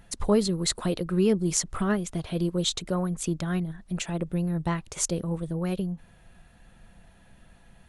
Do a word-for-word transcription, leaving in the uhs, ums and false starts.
Poyser was quite agreeably surprised that Hetty wished to go and see Dinah and try to bring her back to stay over the wedding.